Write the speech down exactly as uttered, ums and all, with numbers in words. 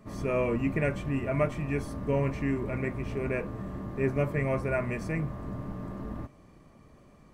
So you can actually, I'm actually just going through and making sure that there's nothing else that I'm missing.